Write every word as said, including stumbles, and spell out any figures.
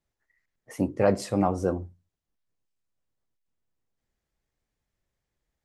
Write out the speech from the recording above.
assim, tradicionalzão.